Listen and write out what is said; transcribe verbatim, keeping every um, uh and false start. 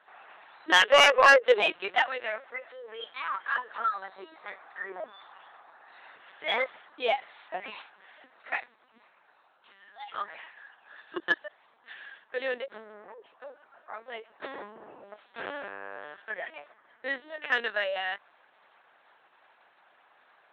Now they're going to be, dude. That way they're freaking me out. I'm calling if you start screaming. This? Yes. Okay. Okay. Okay. We're doing it. Probably. Okay. This is kind of a, uh,